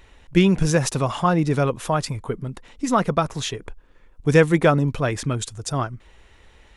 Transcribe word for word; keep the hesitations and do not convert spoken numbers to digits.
Being possessed of a highly developed fighting equipment, he's like a battleship, with every gun in place most of the time.